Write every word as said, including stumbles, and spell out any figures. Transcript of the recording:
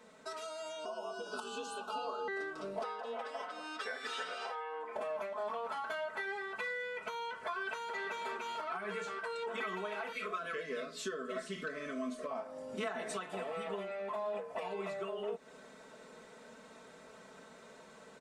Oh, this is just a chord. Okay, I can turn it up. I just, you know, the way I think about everything. Okay, yeah, sure. I keep your hand in one spot. Yeah, it's like, you know, people always go